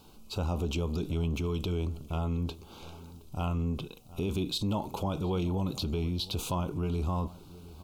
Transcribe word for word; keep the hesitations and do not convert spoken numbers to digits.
to have a job that you enjoy doing, and and if it's not quite the way you want it to be, is to fight really hard